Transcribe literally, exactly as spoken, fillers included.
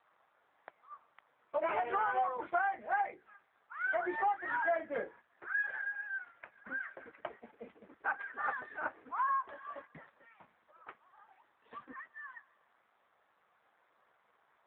Wat is het nou lopen zijn? Hé! Hey! Ik heb die pakken gegeten!